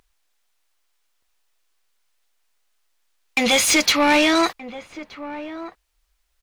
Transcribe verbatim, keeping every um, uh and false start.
In this tutorial, in this tutorial,